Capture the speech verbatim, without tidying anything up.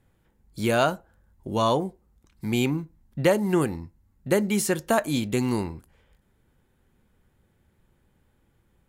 Ya, waw, mim dan nun dan disertai dengung.